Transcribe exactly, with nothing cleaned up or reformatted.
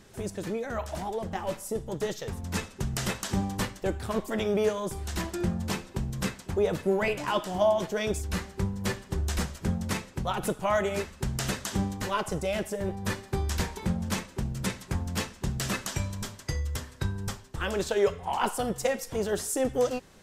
Because we are all about simple dishes. They're comforting meals. We have great alcohol drinks. Lots of partying. Lots of dancing. I'm going to show you awesome tips. These are simple